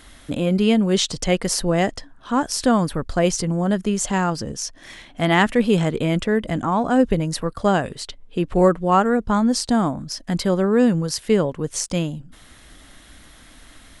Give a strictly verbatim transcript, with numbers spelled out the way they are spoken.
an Indian wished to take a sweat, hot stones were placed in one of these houses, and after he had entered and all openings were closed, he poured water upon the stones until the room was filled with steam.